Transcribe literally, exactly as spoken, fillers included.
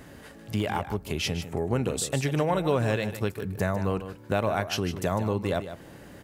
the application for Windows. And you're going to want to go ahead and click download. That'll actually download the app.